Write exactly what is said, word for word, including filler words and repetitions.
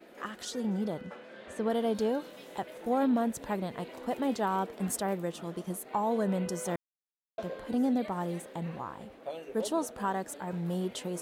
actually needed. So what did I do? At four months pregnant, I quit my job and started Ritual because all women deserve what they're putting in their bodies and why. Ritual's products are made traceable.